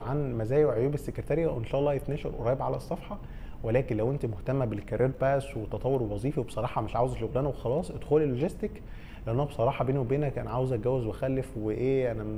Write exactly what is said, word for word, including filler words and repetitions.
عن مزايا وعيوب السكرتاريه وان شاء الله يتنشر قريب على الصفحه. ولكن لو انت مهتمه بالكارير باس وتطور وظيفي وبصراحه مش عاوزه شغلانه وخلاص، ادخلي لوجيستيك، لان انا بصراحه بيني وبينك انا عاوز اتجوز واخلف وايه، انا